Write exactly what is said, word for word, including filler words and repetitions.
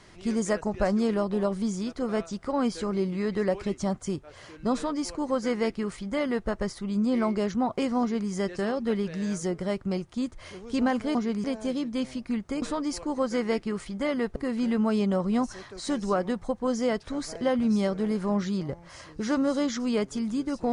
qui les accompagnait lors de leur visite au Vatican et sur les lieux de la chrétienté. Dans son discours aux évêques et aux fidèles, le pape a souligné l'engagement évangélisateur de l'église grecque melkite qui, malgré les terribles difficultés, dans son discours aux évêques et aux fidèles que vit le Moyen-Orient, se doit de proposer à tous la lumière de l'évangile. Je me réjouis, a-t-il dit, de